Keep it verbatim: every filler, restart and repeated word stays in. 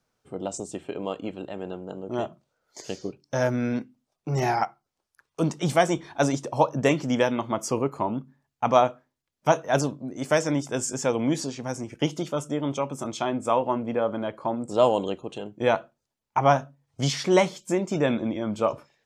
Lass uns die für immer Evil Eminem nennen, okay? Ja. Okay, gut. Ähm, ja, und ich weiß nicht, also ich denke, die werden nochmal zurückkommen, aber, also ich weiß ja nicht, das ist ja so mystisch, ich weiß nicht richtig, was deren Job ist, anscheinend Sauron wieder, wenn er kommt. Sauron rekrutieren. Ja, aber wie schlecht sind die denn in ihrem Job?